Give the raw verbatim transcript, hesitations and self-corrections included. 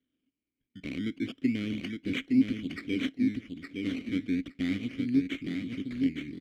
Damit ist gemeint, das Gute vom Schlechten, vom Schlechten, das Wahre vom Nutzlose zu trennen.